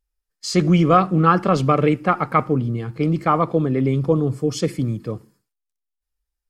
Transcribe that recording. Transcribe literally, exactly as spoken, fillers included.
Seguiva un'altra sbarretta a capolinea che indicava come l'elenco non fosse finito.